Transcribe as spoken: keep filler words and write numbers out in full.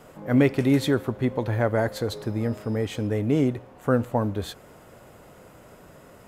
and make it easier for people to have access to the information they need for informed decisions.